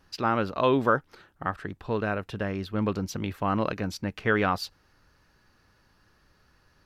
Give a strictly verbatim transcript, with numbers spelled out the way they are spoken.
Slam is over after he pulled out of today's Wimbledon semi-final against Nick Kyrgios.